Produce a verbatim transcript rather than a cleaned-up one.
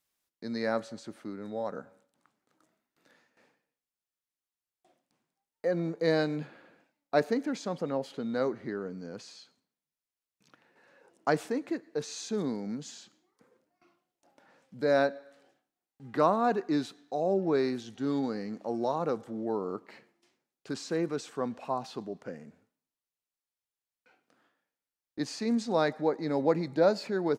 in the absence of food and water. And, and I think there's something else to note here in this. I think it assumes that God is always doing a lot of work to save us from possible pain. It seems like what, you know, what he does here with